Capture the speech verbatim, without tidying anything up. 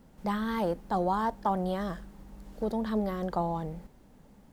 ได้แต่ว่าตอนเนี้ยกูต้องทำงานก่อน